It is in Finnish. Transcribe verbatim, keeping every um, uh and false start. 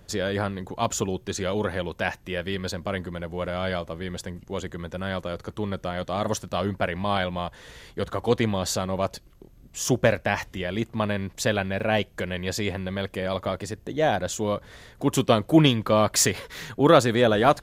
ihan niin kuin absoluuttisia urheilutähtiä viimeisen parinkymmenen vuoden ajalta, viimeisten vuosikymmenten ajalta, jotka tunnetaan, joita arvostetaan ympäri maailmaa, jotka kotimaassaan ovat supertähtiä, Litmanen, Selänne, Räikkönen, ja siihen ne melkein alkaakin sitten jäädä. Sua kutsutaan kuninkaaksi. Urasi vielä jatkuu.